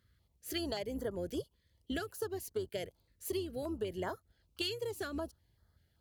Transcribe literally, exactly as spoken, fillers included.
Shri Narendra Modi, Lok Sabha speaker Shri Om Birla, కేంద్ర సామాజిక